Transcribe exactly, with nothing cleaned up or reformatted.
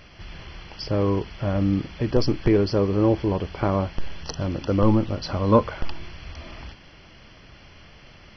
So um, it doesn't feel as though there's an awful lot of power um, at the moment. Let's have a look.